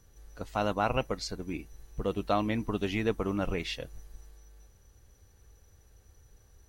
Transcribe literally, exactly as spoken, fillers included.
Que fa de barra per servir, però totalment protegida per una reixa.